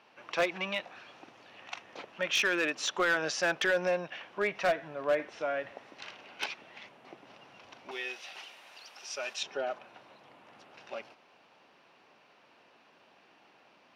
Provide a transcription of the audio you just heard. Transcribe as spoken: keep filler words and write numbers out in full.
tightening it. Make sure that it's square in the center, and then retighten the right side with the side strap like